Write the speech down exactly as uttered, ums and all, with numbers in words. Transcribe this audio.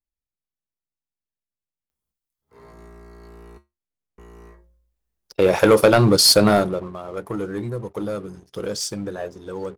هي حلوة فعلا، بس أنا لما باكل الرنجة باكلها بالطريقة السيمبل عادي، اللي هو